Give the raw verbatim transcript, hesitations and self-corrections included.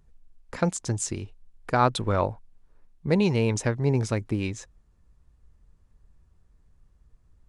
constancy, God's will. Many names have meanings like these.